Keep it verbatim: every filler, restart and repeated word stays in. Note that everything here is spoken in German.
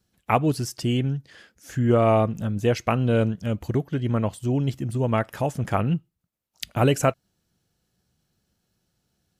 Abosystem für ähm, sehr spannende äh, Produkte, die man noch so nicht im Supermarkt kaufen kann. Alex hat